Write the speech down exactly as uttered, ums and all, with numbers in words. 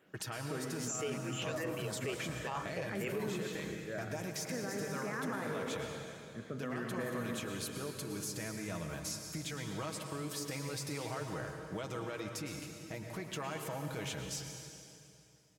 Timeless design we shouldn't be construction and even shipping, yeah. And that extends to their outdoor collection. Their outdoor furniture is built to withstand the elements, featuring rust-proof stainless steel hardware, weather-ready teak, and quick-dry foam cushions.